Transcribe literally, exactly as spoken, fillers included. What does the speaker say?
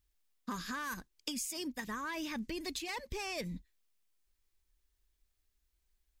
Aha! It seemed that I have been the champion!